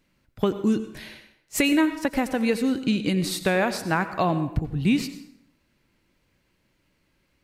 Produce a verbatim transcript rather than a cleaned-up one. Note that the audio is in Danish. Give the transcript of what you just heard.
brød ud. Senere så kaster vi os ud i en større snak om populisme,